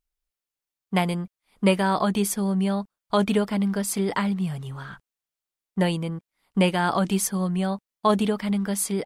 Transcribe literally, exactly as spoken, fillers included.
나는 내가 어디서 오며 어디로 가는 것을 알미오니와 너희는 내가 어디서 오며 어디로 가는 것을